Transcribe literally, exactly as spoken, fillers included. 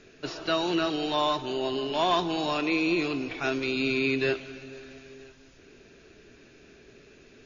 استغنى الله والله غني حميد.